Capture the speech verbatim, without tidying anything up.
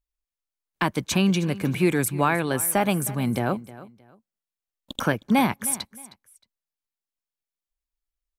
At the Changing the Computer's Wireless Settings window, click Next.